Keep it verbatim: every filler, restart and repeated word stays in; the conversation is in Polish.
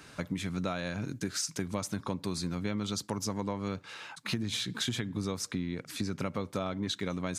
tak mi się wydaje, tych, tych własnych kontuzji. No wiemy, że sport zawodowy, kiedyś Krzysiek Guzowski, fizjoterapeuta Agnieszki Radwańskiej,